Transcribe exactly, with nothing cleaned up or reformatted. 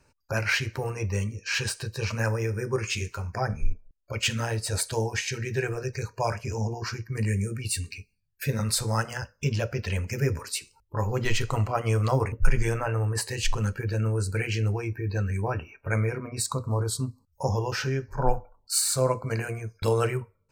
Перший повний день шеститижневої виборчої кампанії починається з того, що лідери великих партій оголошують мільйонні обіцянки, фінансування і для підтримки виборців. Проводячи кампанію в Наурі, регіональному містечку на південному узбережжі Нової Південної Валії, прем'єр-міністр Скотт Моррисон оголошує про сорок мільйонів доларів